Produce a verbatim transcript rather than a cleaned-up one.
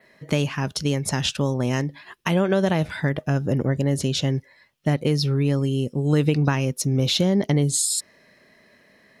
they have to the ancestral land. I don't know that I've heard of an organization that is really living by its mission and is